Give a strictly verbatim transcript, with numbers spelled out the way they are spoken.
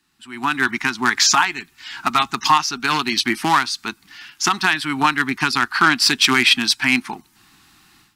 We wonder because we're excited about the possibilities before us, but sometimes we wonder because our current situation is painful.